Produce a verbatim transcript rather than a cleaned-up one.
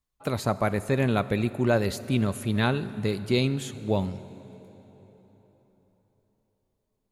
tras aparecer en la película Destino Final de James Wan.